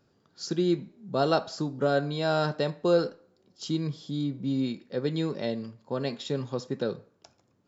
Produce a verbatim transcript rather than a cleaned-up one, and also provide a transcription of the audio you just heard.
Sri Balasubramaniar Temple Chin Bee Avenue and Connexion Hospital